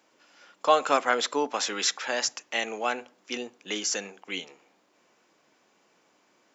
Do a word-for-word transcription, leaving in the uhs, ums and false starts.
Concord Primary School, Pasir Ris Crest, and one Finlayson Green.